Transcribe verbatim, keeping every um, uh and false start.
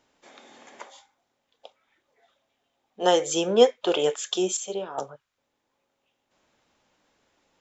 найди мне турецкие сериалы